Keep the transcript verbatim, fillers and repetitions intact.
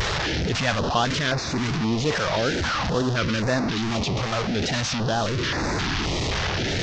If you have a podcast, you make music or art, or you have an event that you want to promote in the Tennessee Valley,